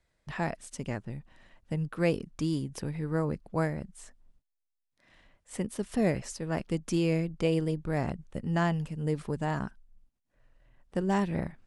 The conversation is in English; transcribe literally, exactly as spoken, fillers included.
hearts together than great deeds or heroic words. Since the first are like the dear daily bread that none can live without, the latter